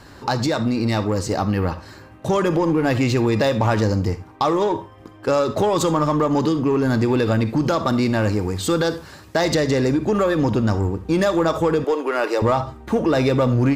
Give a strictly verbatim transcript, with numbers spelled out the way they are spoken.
আজি আপনি ইনে আগৰাছে আপনি ৰা খৰতে বন কৰি ৰাখিছে ওইতাই বাহিৰ যাতে আৰু খৰচ মানুহ আমরা মদত গ্রোলে না দিবলে কারণে কুদা পানি না রাখে বই সো দ্যাট তাই চাই যাইলে বি কোন রবে মদত না করব ইনা গোড়া খরতে বন করে রাখে আমরা ফুক লাগে আমরা মুড়ি